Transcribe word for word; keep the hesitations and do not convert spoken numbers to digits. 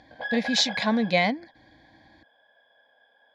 But if he should come again?